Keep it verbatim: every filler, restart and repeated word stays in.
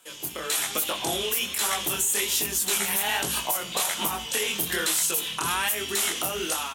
But the only conversations we have are about my figure, so I realize